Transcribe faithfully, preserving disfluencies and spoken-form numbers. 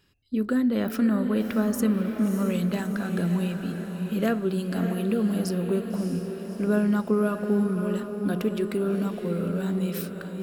Uganda yafuna obwetwaze mu lukumi mu lwenda nkaaga mu ebiri era buli nga mwenda omwezi ogw'ekkumi luba lunaku lwa kuwummula nga tujjukira olunaku olwo olw'ameefuga.